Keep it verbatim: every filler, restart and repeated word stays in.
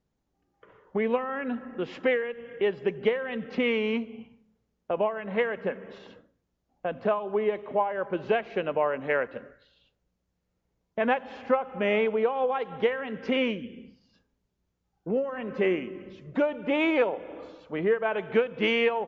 We learn the Spirit is the guarantee of our inheritance until we acquire possession of our inheritance. And that struck me. We all like guarantees, warranties, good deals. We hear about a good deal